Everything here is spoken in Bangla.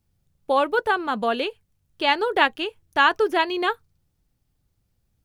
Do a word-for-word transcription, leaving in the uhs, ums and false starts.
পর্বতাম্মা বলে, কেন ডাকে তা তো জানি না।